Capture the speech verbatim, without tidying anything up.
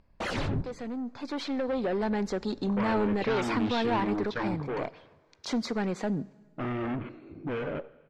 춘추관께서는 태조실록을 열람한 적이 있나 없나를 상고하여 아뢰도록 하였는데 춘추관에선 음, 네,